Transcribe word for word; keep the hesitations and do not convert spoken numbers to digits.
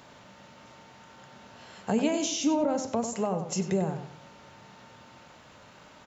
а я еще раз послал тебя